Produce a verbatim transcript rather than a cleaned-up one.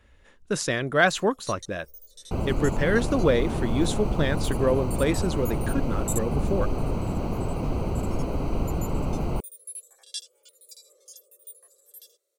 The sandgrass works like that. It prepares the way for useful plants to grow in places where they could not grow before.